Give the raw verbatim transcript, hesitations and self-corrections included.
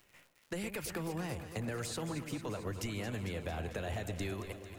the hiccups go away. And there were so many people that were DMing me about it that I had to do